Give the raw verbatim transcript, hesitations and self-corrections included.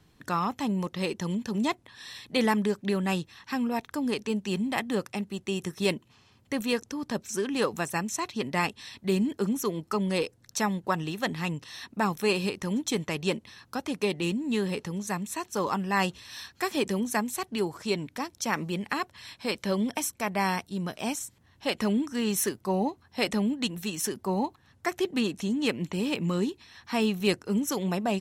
có thành một hệ thống thống nhất. Để làm được điều này, hàng loạt công nghệ tiên tiến đã được en pê tê thực hiện. Từ việc thu thập dữ liệu và giám sát hiện đại đến ứng dụng công nghệ trong quản lý vận hành, bảo vệ hệ thống truyền tải điện, có thể kể đến như hệ thống giám sát dầu online, các hệ thống giám sát điều khiển các trạm biến áp, hệ thống ét xê a đê a i em ét, hệ thống ghi sự cố, hệ thống định vị sự cố, các thiết bị thí nghiệm thế hệ mới, hay việc ứng dụng máy bay